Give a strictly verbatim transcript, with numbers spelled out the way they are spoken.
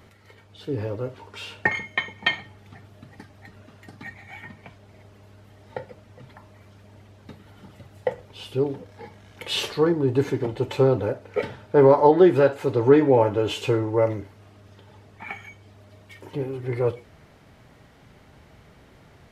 See how that looks. Still extremely difficult to turn that. Anyway, I'll leave that for the rewinders to um, because